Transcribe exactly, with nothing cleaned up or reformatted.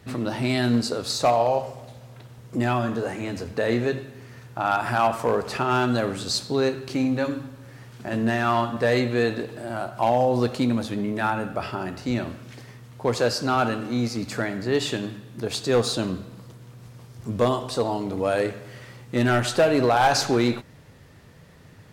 from the hands of Saul, now into the hands of David. Uh, how for a time there was a split kingdom, and now David, uh, all the kingdom has been united behind him. Of course, that's not an easy transition. There's still some bumps along the way. In our study last week,